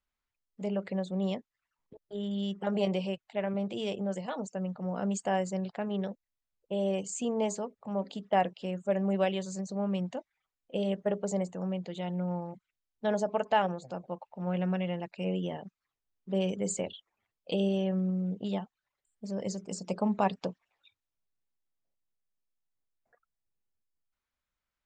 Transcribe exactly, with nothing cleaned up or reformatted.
de lo que nos unía. Y también dejé claramente, y, de- y nos dejamos también como amistades en el camino, eh, sin eso, como quitar que fueron muy valiosos en su momento, eh, pero pues en este momento ya no, no nos aportábamos tampoco como de la manera en la que debía de, de ser. Em, y ya, eso, eso, eso te comparto.